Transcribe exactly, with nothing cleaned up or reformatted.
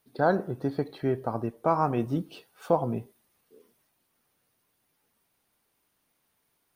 Le travail médical est effectué par des paramédics formés.